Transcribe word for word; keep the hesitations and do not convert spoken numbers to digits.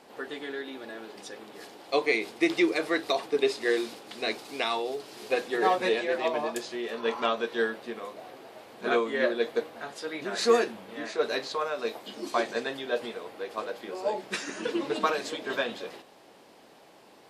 Particularly when I was in second year. Okay, did you ever talk to this girl like now that you're now in that the entertainment industry and like now that you're, you know, hello, yeah. you're like the... Actually, you should, yeah. you should. I just wanna like find, and then you let me know like how that feels like. It's parang sweet revenge. Eh?